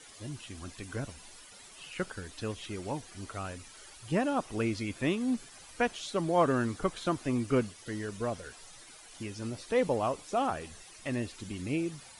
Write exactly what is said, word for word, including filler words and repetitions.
Then she went to Gretel, shook her till she awoke, and cried, "Get up, lazy thing! Fetch some water and cook something good for your brother. He is in the stable outside, and is to be made